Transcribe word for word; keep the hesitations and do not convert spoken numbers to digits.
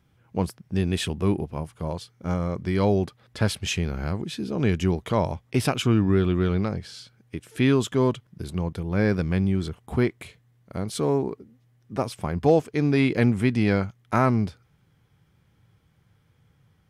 once the initial boot up, of course. Uh, the old test machine I have, which is only a dual core, it's actually really, really nice. It feels good, there's no delay, the menus are quick, and so that's fine. Both in the NVIDIA and